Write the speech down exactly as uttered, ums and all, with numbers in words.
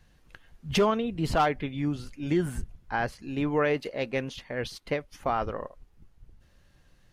Johnny decides to use Liz as leverage against her stepfather.